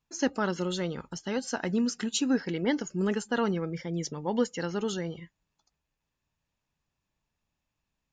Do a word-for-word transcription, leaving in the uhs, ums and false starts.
Конвенция по разоружению остается одним из ключевых элементов многостороннего механизма в области разоружения.